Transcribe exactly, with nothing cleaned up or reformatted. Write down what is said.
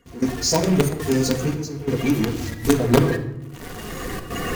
With seven different ways of representing the video, we have looked at